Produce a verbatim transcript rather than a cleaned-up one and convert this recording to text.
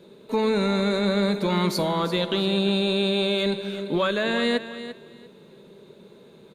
كنتم صادقين ولا